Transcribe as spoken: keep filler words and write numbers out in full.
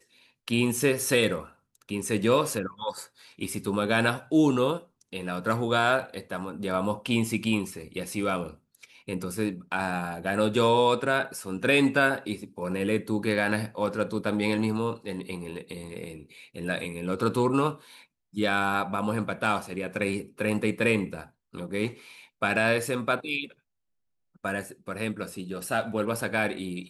quince cero. quince yo, cero vos. Y si tú me ganas uno, en la otra jugada estamos, llevamos quince y quince y así vamos. Entonces ah, gano yo otra, son treinta y si- ponele tú que ganas otra tú también el mismo en, en el, en, en la- en el otro turno, ya vamos empatados, sería tre- treinta y treinta, ¿ok? Para desempatar, para, por ejemplo, si yo sa- vuelvo a sacar y,